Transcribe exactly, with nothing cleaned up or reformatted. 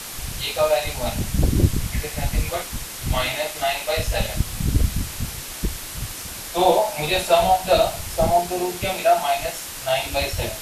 A का value one, it is nothing but minus nine by seven. तो मुझे सम of the some of the root क्या मिला, minus nine by seven.